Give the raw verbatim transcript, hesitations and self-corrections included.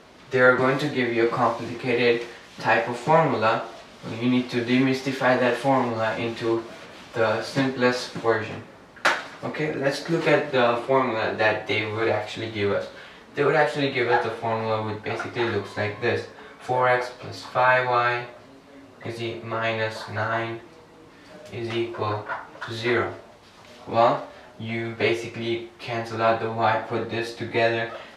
They are going to give you a complicated type of formula. You need to demystify that formula into the simplest version. Okay, let's look at the formula that they would actually give us. They would actually give us the formula which basically looks like this. four x plus five y is e minus nine is equal to zero. Well, you basically cancel out the y, put this together,